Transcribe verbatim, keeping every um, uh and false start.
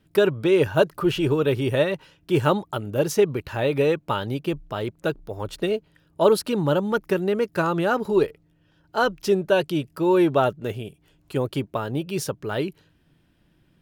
कर बेहद खुशी हो रही है कि हम अंदर से बिठाए गए पानी के पाइप तक पहुँचने और उसकी मरम्मत करने में कामयाब हुए। अब चिंता की कोई बात नहीं क्योंकि पानी की सप्लाई